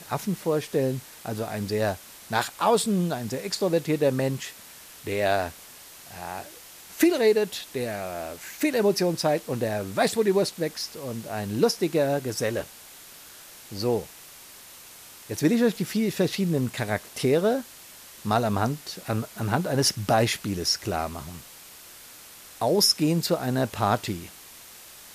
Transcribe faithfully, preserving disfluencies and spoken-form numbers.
Affen vorstellen, also ein sehr nach außen, ein sehr extrovertierter Mensch, der äh, viel redet, der viel Emotion zeigt und der weiß, wo die Wurst wächst und ein lustiger Geselle. So, jetzt will ich euch die vier verschiedenen Charaktere mal anhand, an, anhand eines Beispieles klar machen. Ausgehen zu einer Party.